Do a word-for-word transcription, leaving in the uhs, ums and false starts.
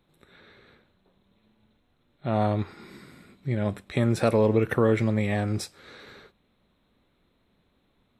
Um, you know, the pins had a little bit of corrosion on the ends.